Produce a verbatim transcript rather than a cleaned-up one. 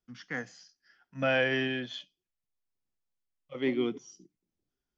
Não me esquece. Mas. Ó, Bigude.